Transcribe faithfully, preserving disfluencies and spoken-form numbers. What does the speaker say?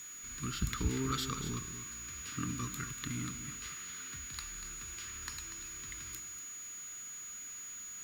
और इसे थोड़ा सा और लंबा करते हैं यहाँ पे।